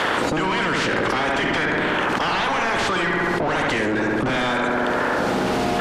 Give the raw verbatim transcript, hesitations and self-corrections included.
New leadership. I think that I would actually reckon that